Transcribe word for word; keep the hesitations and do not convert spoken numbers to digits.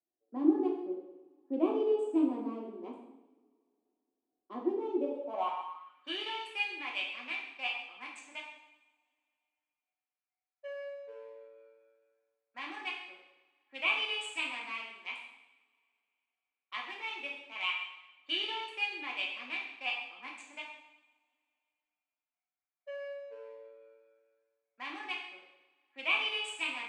まもなく下り列車が参ります。危ないですから、黄色い線まで下がってお待ちください。まもなく下り列車が参ります。危ないですから、黄色い線まで下がってお待ちください。まもなく下り列車が